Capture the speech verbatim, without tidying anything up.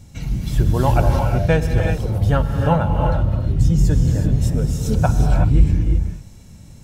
Ce volant à la jambe épaisse qui rentre bien dans la main, utilise ce dynamisme si particulier